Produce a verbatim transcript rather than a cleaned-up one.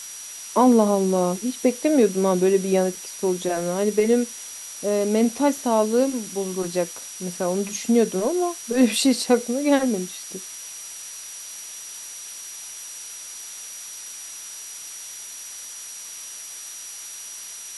Allah Allah. Hiç beklemiyordum ha böyle bir yan etkisi olacağını. Hani benim e, mental sağlığım bozulacak. Mesela onu düşünüyordum ama böyle bir şey hiç aklıma gelmemişti.